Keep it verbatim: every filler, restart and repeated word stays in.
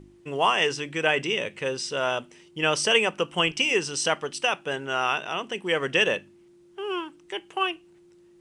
Y is a good idea because, uh, you know, setting up the pointee is a separate step, and uh, I don't think we ever did it. Hmm, good point.